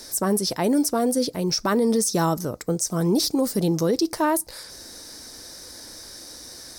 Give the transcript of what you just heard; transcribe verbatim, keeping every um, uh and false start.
zwanzig einundzwanzig ein spannendes Jahr wird. Und zwar nicht nur für den Volticast,